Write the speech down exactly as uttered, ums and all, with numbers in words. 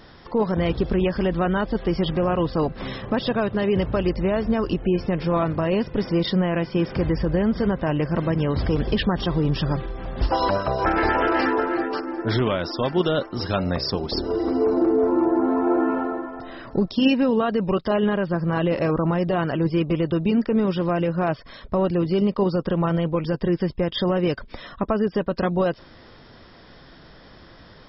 Кога, на які прыехалі дванаццаць тысяч беларусаў. Вас чакаюць навіны палітвязняў і песня Джоан Баэз, прысвечаная расійскай дысідэнцыі Наталлі Гарбанеўскай і шмат чаго іншага. Жывая свабода з Ганнай Соус. У Киеве улады брутальна разогнали Евромайдан. Людей били дубинками, уживали газ. Паводле удзельнікаў затрыманыя больш за тридцать пять человек. Оппозиция потребует